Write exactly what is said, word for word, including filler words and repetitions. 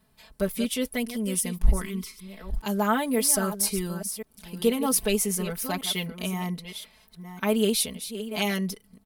But future thinking is important. Allowing yourself to get in those spaces of reflection and ideation and